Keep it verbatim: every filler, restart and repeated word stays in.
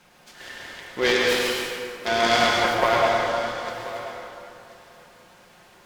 which uh,